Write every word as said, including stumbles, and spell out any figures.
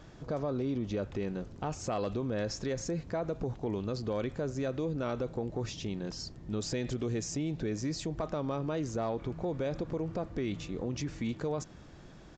O Cavaleiro de Atena. A sala do mestre é cercada por colunas dóricas e adornada com cortinas. No centro do recinto existe um patamar mais alto coberto por um tapete, onde ficam as